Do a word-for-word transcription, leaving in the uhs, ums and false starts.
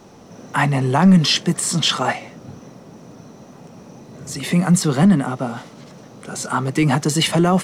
einen langen, spitzen Schrei. Sie fing an zu rennen, aber das arme Ding hatte sich verlaufen.